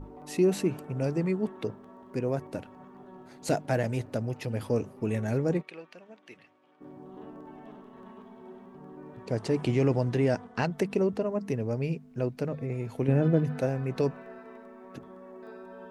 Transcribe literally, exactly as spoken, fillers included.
sí o sí, y no es de mi gusto, pero va a estar. O sea, para mí está mucho mejor Julián Álvarez que Lautaro Martínez. ¿Cachai? Que yo lo pondría antes que Lautaro Martínez. Para mí, Lautaro, eh, Julián Álvarez está en mi top